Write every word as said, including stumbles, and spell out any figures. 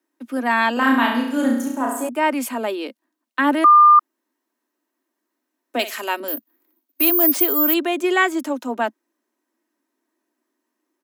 फोरा लामानि गोरोन्थि फारसे गारि सालायो आरो खालामो। बे मोनसे ओरैबायदि लाजिथावथाव बाथ्रा।